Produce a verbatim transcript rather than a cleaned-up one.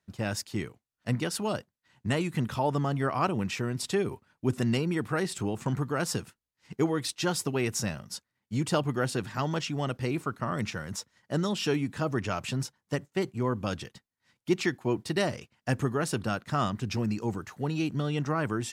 Podcast Q. And guess what? Now you can call them on your auto insurance too with the Name Your Price tool from Progressive. It works just the way it sounds. You tell Progressive how much you want to pay for car insurance, and they'll show you coverage options that fit your budget. Get your quote today at Progressive dot com to join the over twenty-eight million drivers